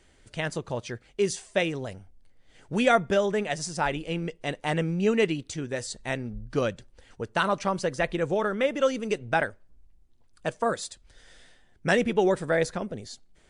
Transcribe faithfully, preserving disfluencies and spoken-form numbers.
cancel culture is failing. We are building as a society a, an, an immunity to this, and good. With Donald Trump's executive order, maybe it'll even get better. At first, many people work for various companies.